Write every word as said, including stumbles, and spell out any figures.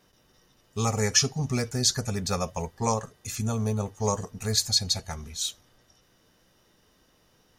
La reacció completa és catalitzada pel clor i finalment el clor resta sense canvis.